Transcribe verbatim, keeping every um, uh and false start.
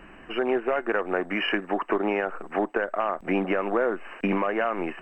że nie zagra w najbliższych dwóch turniejach W T A w Indian Wells i Miami